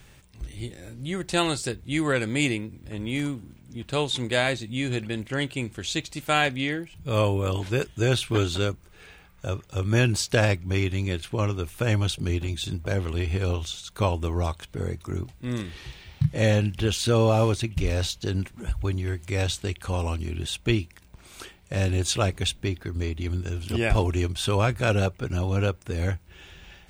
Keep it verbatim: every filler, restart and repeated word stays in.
He, you were telling us that you were at a meeting and you you told some guys that you had been drinking for sixty-five years. Oh well, th- this was a, a a men's stag meeting. It's one of the famous meetings in Beverly Hills. It's called the Roxbury Group. Mm. And uh, so I was a guest, and when you're a guest, they call on you to speak. And it's like a speaker medium. There's a yeah. podium. So I got up, and I went up there.